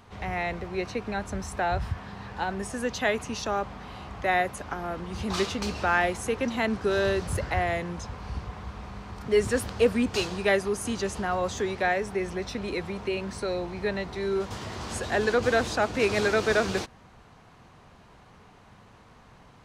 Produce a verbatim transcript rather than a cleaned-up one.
and we are checking out some stuff. Um, this is a charity shop that um, you can literally buy secondhand goods, and there's just everything. You guys will see just now. I'll show you guys. There's literally everything. So we're gonna do a little bit of shopping, a little bit of